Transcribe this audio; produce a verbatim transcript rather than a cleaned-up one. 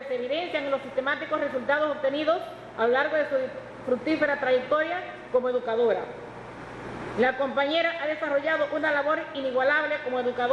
Se evidencian en los sistemáticos resultados obtenidos a lo largo de su fructífera trayectoria como educadora. La compañera ha desarrollado una labor inigualable como educadora.